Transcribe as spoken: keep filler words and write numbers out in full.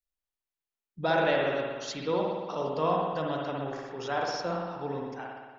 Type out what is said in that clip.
Va rebre de Posidó el do de metamorfosar-se a voluntat.